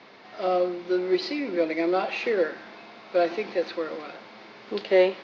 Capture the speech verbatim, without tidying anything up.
of the receiving building. I'm not sure, but I think that's where it was. Okay.